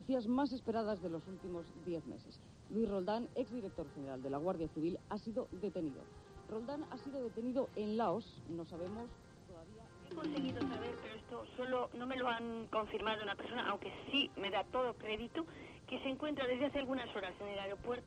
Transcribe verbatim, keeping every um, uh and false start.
Noticias más esperadas de los últimos diez meses. Luis Roldán, exdirector general de la Guardia Civil, ha sido detenido. Roldán ha sido detenido en Laos, no sabemos todavía... He conseguido saber, pero esto solo no me lo han confirmado una persona, aunque sí me da todo crédito, que se encuentra desde hace algunas horas en el aeropuerto.